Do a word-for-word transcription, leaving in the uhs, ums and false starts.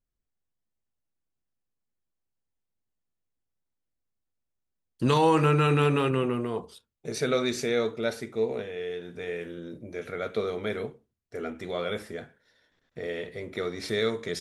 No, no, no, no, no, no, no, no. Es el Odiseo clásico, el del, del relato de Homero, de la antigua Grecia, eh, en que Odiseo, que